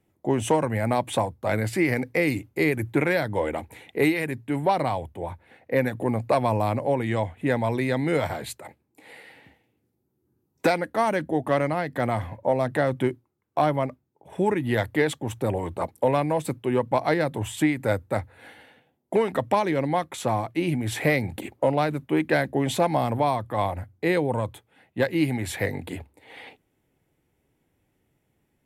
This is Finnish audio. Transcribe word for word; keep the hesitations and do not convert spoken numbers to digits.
kuin sormia napsauttaen, ja siihen ei ehditty reagoida, ei ehditty varautua ennen kuin tavallaan oli jo hieman liian myöhäistä. Tämän kahden kuukauden aikana ollaan käyty aivan hurjia keskusteluita. Ollaan nostettu jopa ajatus siitä, että kuinka paljon maksaa ihmishenki. On laitettu ikään kuin samaan vaakaan eurot ja ihmishenki.